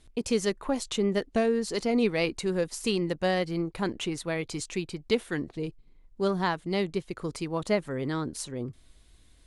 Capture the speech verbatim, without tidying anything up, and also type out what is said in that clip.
It is a question that those, at any rate, who have seen the bird in countries where it is treated differently will have no difficulty whatever in answering.